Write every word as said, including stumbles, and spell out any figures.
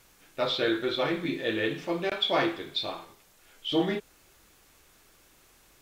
dasselbe sei wie ln von der zweiten Zahl. Somit